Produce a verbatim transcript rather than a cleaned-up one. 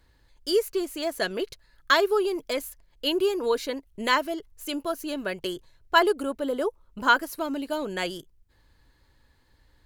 East Asia summit, ఐఓఎన్ఎస్ Indian ocean naval symposium వంటి పలు గ్రూపులలో భాగస్వాములుగా ఉన్నాయి.